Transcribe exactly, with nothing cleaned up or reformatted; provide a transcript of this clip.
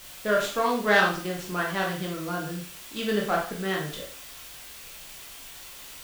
There are strong grounds against my having him in London, even if I could manage it.